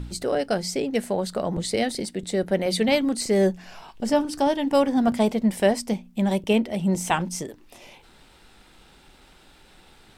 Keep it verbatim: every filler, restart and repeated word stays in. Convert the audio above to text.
historiker, seniorforsker og museumsinspektør på Nationalmuseet. Og så har hun skrevet den bog, der hedder Margrethe den Første, en regent af hendes samtid.